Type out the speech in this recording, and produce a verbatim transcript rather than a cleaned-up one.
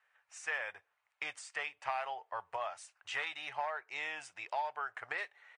said it's state title or bust. J D. Hart is the Auburn commit.